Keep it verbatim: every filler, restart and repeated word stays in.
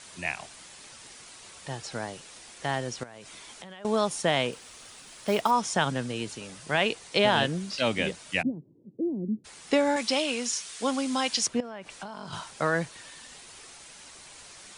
now. That's right. That is right. And I will say, they all sound amazing, right? And so good. Yeah. yeah. There are days when we might just be like, ah, oh, or